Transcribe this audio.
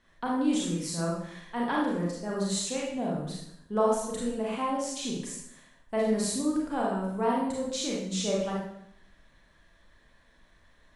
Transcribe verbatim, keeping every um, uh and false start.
unusually so, and under it there was a straight nose, lost between the hairless cheeks, that in a smooth curve ran into a chin shaped like